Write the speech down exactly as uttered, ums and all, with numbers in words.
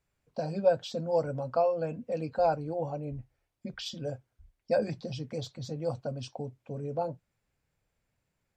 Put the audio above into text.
mutta hyväksi nuoremman Kallen eli Kaari Juhanin yksilö- ja yhteisökeskeisen johtamiskulttuurin vankkuuden